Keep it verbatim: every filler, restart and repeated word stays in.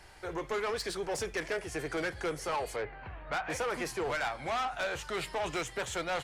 Paul Grandbus, qu'est-ce que vous pensez de quelqu'un qui s'est fait connaître comme ça, en fait? Bah, c'est ça ma question. Voilà, moi, euh, ce que je pense de ce personnage